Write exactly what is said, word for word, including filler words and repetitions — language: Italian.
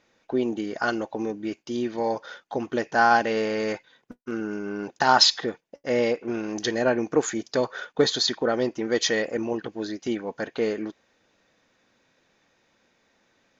quindi hanno come obiettivo completare mh, task e mh, generare un profitto. Questo sicuramente invece è molto positivo perché l'utente